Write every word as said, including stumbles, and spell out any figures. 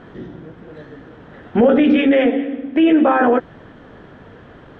मोदी जी ने तीन बार